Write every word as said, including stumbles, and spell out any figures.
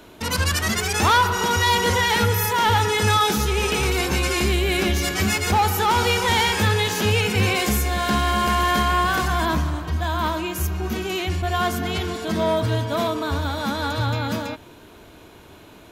Bog doma.